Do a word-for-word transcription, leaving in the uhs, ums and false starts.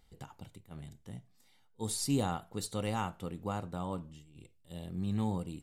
praticamente, ossia questo reato riguarda oggi eh, minori